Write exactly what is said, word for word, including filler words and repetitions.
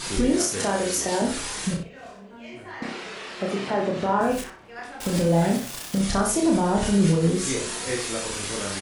Please start yourself. Vertical the bar in the leg and toss it about on the waist.